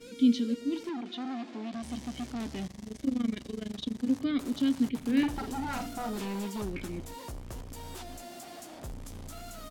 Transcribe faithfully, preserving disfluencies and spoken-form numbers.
Закінчили курс, вручили відповідні сертифікати. За словами Олега Шимкарука, учасники проєкту знають правила реалізовувати